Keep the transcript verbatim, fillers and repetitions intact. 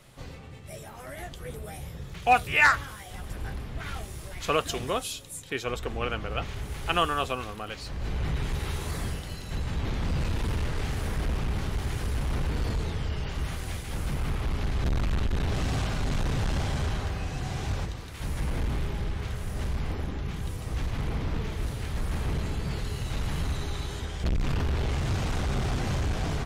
They are everywhere. ¡Hostia! ¿Son los chungos? Sí, son los que muerden, ¿verdad? Ah, no, no, no, son los normales.